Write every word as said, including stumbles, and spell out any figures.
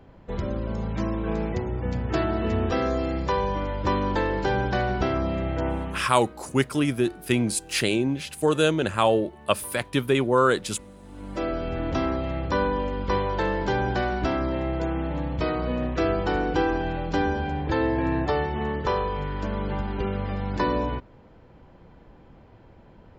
How quickly the things changed for them and how effective they were at just